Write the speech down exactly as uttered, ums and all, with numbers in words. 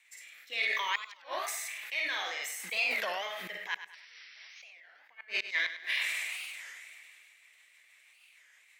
Can oils and olives. Then ito, the pasta. Parmesan.